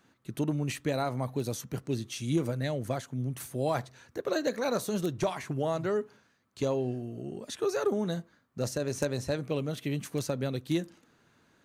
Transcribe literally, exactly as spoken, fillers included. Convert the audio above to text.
que todo mundo esperava uma coisa super positiva, né? Um Vasco muito forte. Até pelas declarações do Josh Wonder, que é o... acho que é o zero um, né? Da sete sete sete, pelo menos que a gente ficou sabendo aqui.